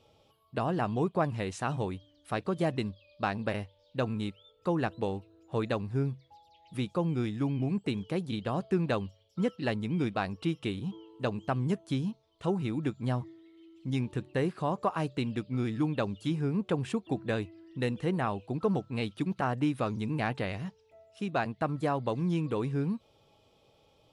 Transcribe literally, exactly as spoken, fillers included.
Đó là mối quan hệ xã hội, phải có gia đình, bạn bè, đồng nghiệp, câu lạc bộ, hội đồng hương. Vì con người luôn muốn tìm cái gì đó tương đồng, nhất là những người bạn tri kỷ, đồng tâm nhất chí, thấu hiểu được nhau. Nhưng thực tế khó có ai tìm được người luôn đồng chí hướng trong suốt cuộc đời, nên thế nào cũng có một ngày chúng ta đi vào những ngã rẽ. Khi bạn tâm giao bỗng nhiên đổi hướng,